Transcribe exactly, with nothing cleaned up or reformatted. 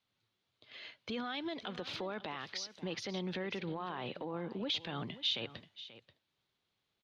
The alignment of the four backs makes an inverted Y or wishbone shape.